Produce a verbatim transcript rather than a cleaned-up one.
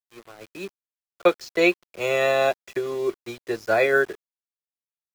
my East cooked steak and to the desired